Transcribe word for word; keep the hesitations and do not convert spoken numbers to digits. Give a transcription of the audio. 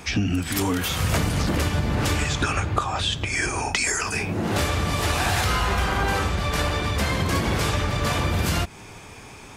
of yours is gonna cost you dearly.